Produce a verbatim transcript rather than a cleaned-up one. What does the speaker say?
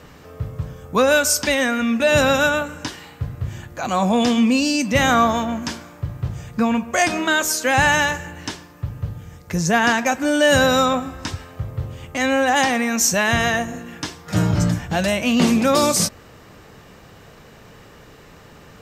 We're spilling blood, gonna hold me down, gonna break my stride, 'cause I got the love and the light inside, 'cause there ain't no